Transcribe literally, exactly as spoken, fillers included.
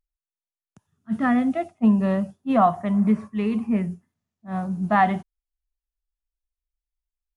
A talented singer, he often displayed his uh, baritone